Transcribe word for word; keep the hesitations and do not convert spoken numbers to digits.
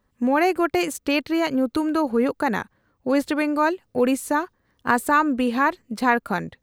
ᱢᱚᱬᱮ ᱜᱚᱴᱮᱡ ᱥᱴᱮᱴ ᱨᱮᱭᱟᱜ ᱧᱩᱛᱩᱢ ᱫᱚ ᱦᱩᱭᱩᱜ ᱠᱟᱱᱟ ᱳᱭᱮᱥᱴ ᱵᱮᱝᱜᱚᱞ, ᱳᱲᱤᱥᱥᱟ, ᱟᱥᱟᱢ, ᱵᱤᱦᱟᱨ, ᱡᱷᱟᱲᱠᱷᱚᱸᱰ᱾